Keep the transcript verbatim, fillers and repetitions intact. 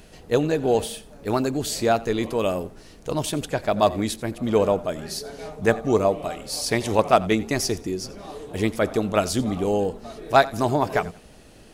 É um negócio, é uma negociata eleitoral. Então nós temos que acabar com isso para a gente melhorar o país, depurar o país. Se a gente votar bem, tenha certeza, a gente vai ter um Brasil melhor, vai, nós vamos acabar.